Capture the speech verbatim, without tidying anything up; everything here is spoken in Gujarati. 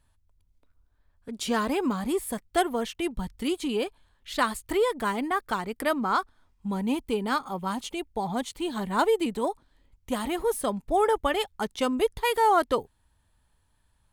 જ્યારે મારી સત્તર વર્ષની ભત્રીજીએ શાસ્ત્રીય ગાયનના કાર્યક્રમમાં મને તેના અવાજની પહોંચથી હરાવી દીધો ત્યારે હું સંપૂર્ણપણે અચંબિત થઈ ગયો હતો.